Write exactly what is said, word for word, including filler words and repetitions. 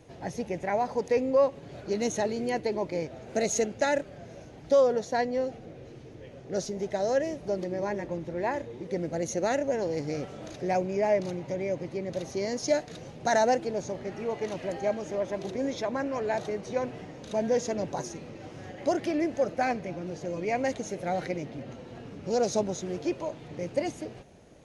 Así que trabajo tengo y en esa línea tengo que presentar todos los años los indicadores donde me van a controlar y que me parece bárbaro desde la unidad de monitoreo que tiene Presidencia para ver que los objetivos que nos planteamos se vayan cumpliendo y llamarnos la atención cuando eso no pase. Porque lo importante cuando se gobierna es que se trabaje en equipo. Nosotros somos un equipo de trece